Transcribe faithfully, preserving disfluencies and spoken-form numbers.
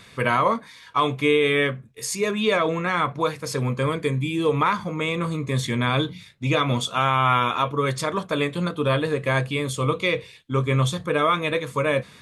Brava, aunque sí había una apuesta, según tengo entendido, más o menos intencional, digamos, a aprovechar los talentos naturales de cada quien, solo que lo que no se esperaban era que fuera